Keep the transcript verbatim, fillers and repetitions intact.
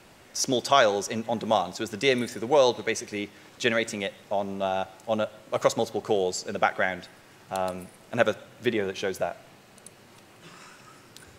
small tiles in, on demand. So as the deer move through the world, we're basically generating it on, uh, on a, across multiple cores in the background, um, and have a video that shows that.